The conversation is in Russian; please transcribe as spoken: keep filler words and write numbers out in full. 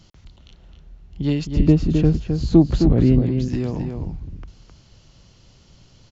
я из тебя сейчас суп с вареньем сделал